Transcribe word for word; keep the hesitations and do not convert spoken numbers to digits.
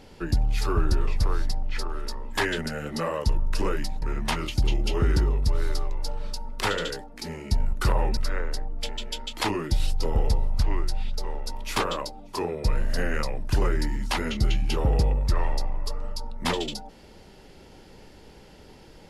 Straight trail, straight trail. In and out of plate, and Mister Well. Pack in, call pack in. Push star, push star. Trap going ham, plays in the yard. No